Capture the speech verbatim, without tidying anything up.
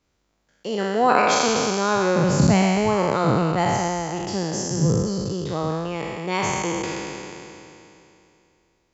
In more extreme scenarios, spend more than our invested returns will eat into our net equity.